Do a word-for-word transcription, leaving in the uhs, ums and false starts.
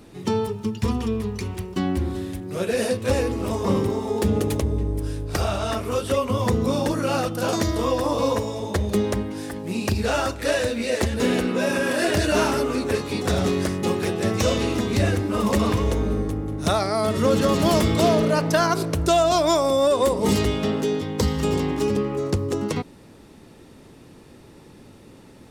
No eres eterno, arroyo no corra tanto, mira que viene el verano y te quita lo que te dio el invierno. Arroyo no corra tanto,